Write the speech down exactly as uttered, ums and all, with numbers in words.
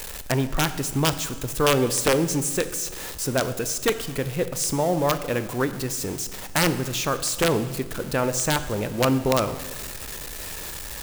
And he practiced much with the throwing of stones and sticks, so that with a stick he could hit a small mark at a great distance, and with a sharp stone he could cut down a sapling at one blow.